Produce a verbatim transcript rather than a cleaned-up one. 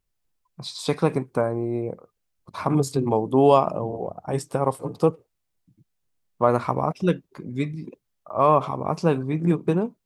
بس شكلك انت يعني متحمس للموضوع او عايز تعرف اكتر. فانا هبعت لك فيديو. اه هبعت لك فيديو كده